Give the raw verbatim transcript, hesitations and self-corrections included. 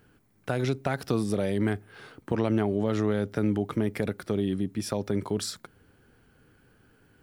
Takže takto zrejme podľa mňa uvažuje ten bookmaker, ktorý vypísal ten kurz.